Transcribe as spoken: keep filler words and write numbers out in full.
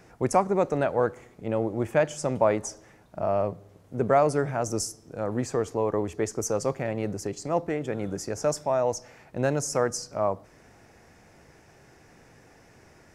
We talked about the network. You know, we fetch some bytes. Uh, the browser has this uh, resource loader, which basically says, okay, I need this H T M L page, I need the C S S files, and then it starts uh,